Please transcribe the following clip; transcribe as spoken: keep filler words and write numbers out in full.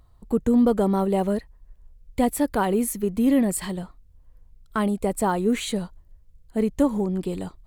कुटुंब गमावल्यावर त्याचं काळीज विदीर्ण झालं आणि त्याचं आयुष्य रितं होऊन गेलं.